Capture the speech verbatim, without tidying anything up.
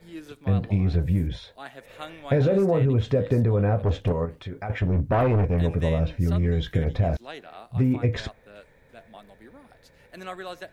and ease of use. As anyone who has stepped into an Apple store to actually buy anything over the last few years can attest, the ex- And then I realized that